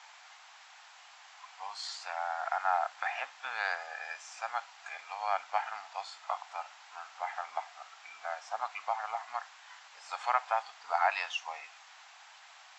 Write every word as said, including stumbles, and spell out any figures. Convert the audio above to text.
بُص، آه، أنا باحب السمك اللي هو البحر المتوسط أكتر من البحر الأحمر. ال سمك البحر الأحمر الزفارة بتاعته بتبقى عالية شوية.